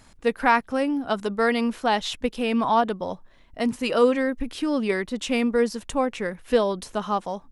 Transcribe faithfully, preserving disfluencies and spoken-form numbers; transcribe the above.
The crackling of the burning flesh became audible, and the odor peculiar to chambers of torture filled the hovel.